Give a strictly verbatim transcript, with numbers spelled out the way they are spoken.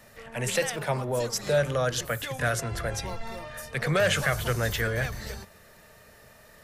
and is set to become the world's third largest by two thousand twenty. The commercial capital of Nigeria,